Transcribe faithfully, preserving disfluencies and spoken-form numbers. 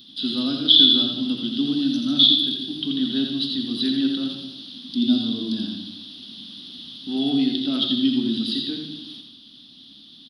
се залагаше за унапредување на нашите културни вредности во земјата и надвор од неа. Во овие тажни мигови за сите,